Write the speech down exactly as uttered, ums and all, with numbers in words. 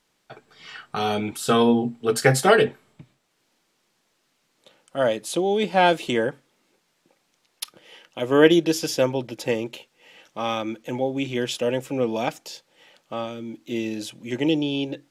Um, so let's get started. All right, so what we have here, I've already disassembled the tank, um, and what we hear, starting from the left, um, is you're going to need